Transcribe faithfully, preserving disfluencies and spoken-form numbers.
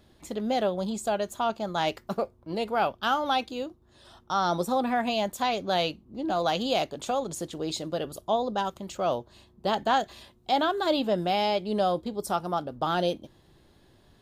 to the middle when he started talking like, Negro, I don't like you. Um, was holding her hand tight, like, you know, like he had control of the situation, but it was all about control. That, that, and I'm not even mad, you know, people talking about the bonnet.